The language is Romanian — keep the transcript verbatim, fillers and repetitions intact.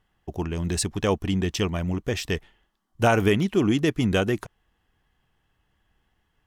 locurile unde se puteau prinde cel mai mult pește, dar venitul lui depindea de